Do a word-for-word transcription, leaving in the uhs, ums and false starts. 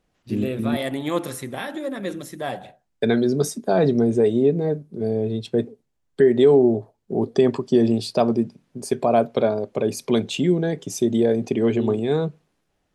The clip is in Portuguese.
De levar, é em outra cidade ou é na mesma cidade? É na mesma cidade, mas aí, né, é, a gente vai perder o, o tempo que a gente estava separado para para esse plantio, né, que seria entre hoje e Sim. amanhã.